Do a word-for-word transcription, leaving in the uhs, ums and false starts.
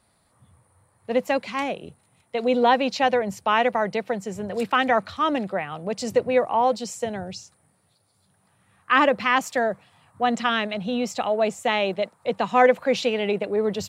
that it's okay, that we love each other in spite of our differences, and that we find our common ground, which is that we are all just sinners. I had a pastor one time, and he used to always say that at the heart of Christianity, that we were just